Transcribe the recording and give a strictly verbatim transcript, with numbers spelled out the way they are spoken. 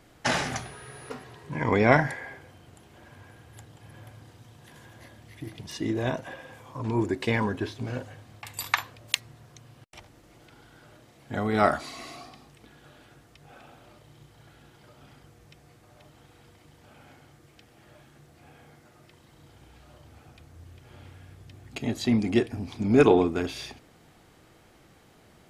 There we are. If you can see that. I'll move the camera just a minute. There we are. Can't seem to get in the middle of this.